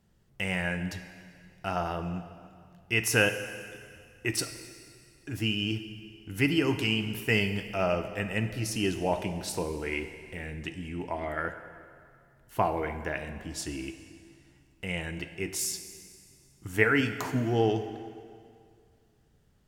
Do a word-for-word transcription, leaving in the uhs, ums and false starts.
and um, it's a it's the video game thing of an N P C is walking slowly and you are following that N P C, and it's very cool